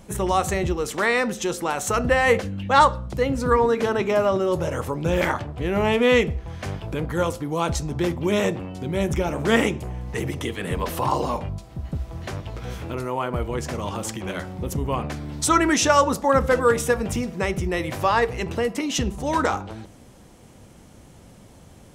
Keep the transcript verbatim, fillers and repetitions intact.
the Los Angeles Rams just last Sunday, well, things are only gonna get a little better from there. You know what I mean? Them girls be watching the big win. The man's got a ring. They be giving him a follow. I don't know why my voice got all husky there. Let's move on. Sony Michel was born on February seventeenth, nineteen ninety-five in Plantation, Florida.